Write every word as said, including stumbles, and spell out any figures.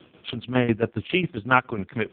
made that the chief is not going to commit